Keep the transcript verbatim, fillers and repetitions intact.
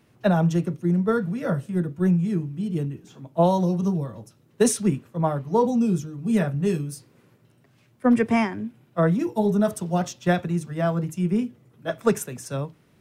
And I'm Jacob Friedenberg. We are here to bring you media news from all over the world. This week, from our global newsroom, we have news from Japan. Are you old enough to watch Japanese reality T V? Netflix thinks so.